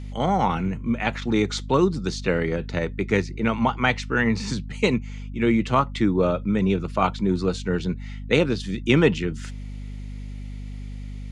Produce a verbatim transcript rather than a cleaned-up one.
on actually explodes the stereotype, because, you know, my, my experience has been, you know, you talk to uh, many of the Fox News listeners and they have this image of